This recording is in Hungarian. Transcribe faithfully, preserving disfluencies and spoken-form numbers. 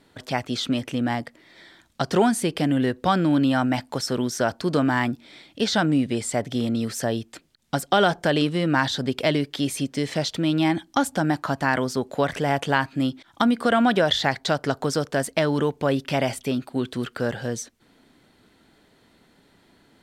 atyát ismétli meg. A trónszéken ülő Pannónia megkoszorúzza a tudomány és a művészet géniuszait. Az alatta lévő második előkészítő festményen azt a meghatározó kort lehet látni, amikor a magyarság csatlakozott az európai keresztény kultúrkörhöz.